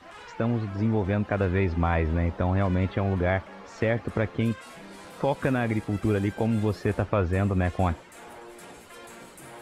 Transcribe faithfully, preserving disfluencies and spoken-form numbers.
estamos desenvolvendo cada vez mais, né? Então realmente é um lugar certo para quem foca na agricultura ali, como você está fazendo, né, com a